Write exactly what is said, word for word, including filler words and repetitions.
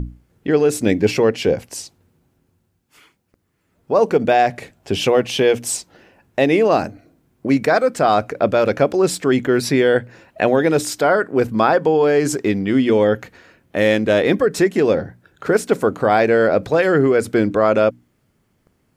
You're listening to Short Shifts. Welcome back to Short Shifts. And Elon, we got to talk about a couple of streakers here, and we're going to start with my boys in New York, and uh, in particular, Christopher Kreider, a player who has been brought up